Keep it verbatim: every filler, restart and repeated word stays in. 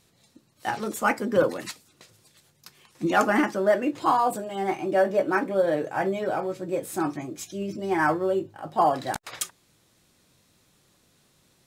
That looks like a good one. And y'all going to have to let me pause a minute and go get my glue. I knew I would forget something. Excuse me, and I really apologize.